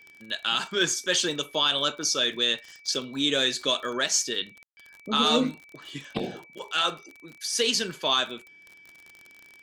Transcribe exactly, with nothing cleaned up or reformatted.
um, especially in the final episode where some weirdos got arrested. Mm-hmm. Um, uh, season five of